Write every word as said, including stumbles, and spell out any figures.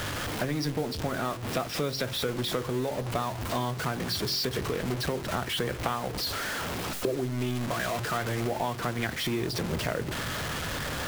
I think it's important to point out that first episode we spoke a lot about archiving specifically, and we talked actually about what we mean by archiving, what archiving actually is, didn't we, Kerry?